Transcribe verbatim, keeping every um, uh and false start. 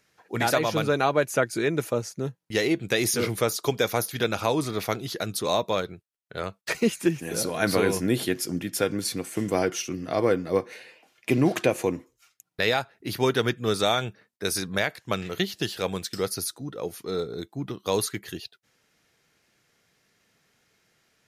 Und ja, ich sag mal, schon man, seinen Arbeitstag zu Ende fast, ne? Ja eben, da ist ja. er schon fast, kommt er fast wieder nach Hause, da fange ich an zu arbeiten. Ja. Richtig. Ja, so einfach so. Ist nicht. Jetzt um die Zeit müsste ich noch fünfeinhalb Stunden arbeiten, aber genug davon. Naja, ich wollte damit nur sagen, das merkt man richtig, Ramonski, du hast das gut auf äh, gut rausgekriegt.